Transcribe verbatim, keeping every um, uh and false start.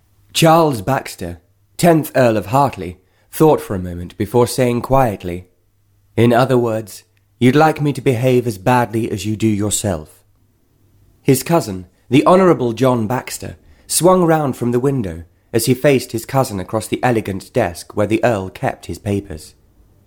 Charles Baxter, tenth Earl of Hartley, thought for a moment before saying quietly, "In other words, you'd like me to behave as badly as you do yourself." His cousin, the Honourable John Baxter, swung round from the window as he faced his cousin across the elegant desk where the Earl kept his papers.